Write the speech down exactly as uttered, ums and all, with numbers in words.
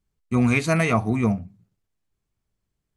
用起身咧又好用。